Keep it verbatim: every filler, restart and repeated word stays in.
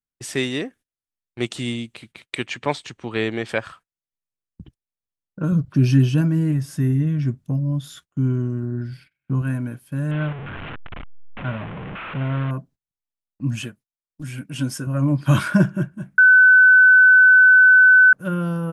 essayer, mais qui, que, que tu penses que tu pourrais aimer faire? Euh, que j'ai jamais essayé, je pense que j'aurais aimé faire. Alors, euh, je, je, je ne sais vraiment pas. Euh,